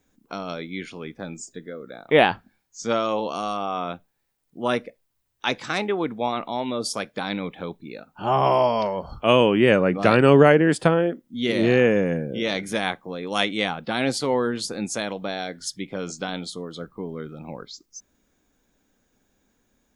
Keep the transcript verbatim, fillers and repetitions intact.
uh, usually tends to go down. Yeah. So, uh, like, I kind of would want almost like Dinotopia. Oh. Oh, yeah, like but, Dino Riders type? Yeah. Yeah. Yeah, exactly. Like, yeah, dinosaurs and saddlebags because dinosaurs are cooler than horses.